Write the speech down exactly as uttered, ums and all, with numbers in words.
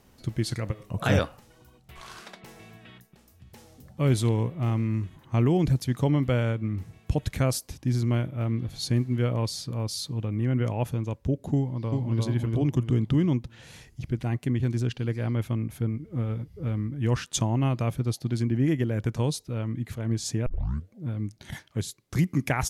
Du bist aber. Okay. Ah ja. Also, ähm, hallo und herzlich willkommen beim Podcast. Dieses Mal ähm, senden wir aus, aus oder nehmen wir auf an der P O K U oder Universität für Bodenkultur in Tulln, und ich bedanke mich an dieser Stelle gleich mal für, für äh, ähm, Josh Zauner dafür, dass du das in die Wege geleitet hast. Ähm, ich freue mich sehr, ähm, als dritten Gast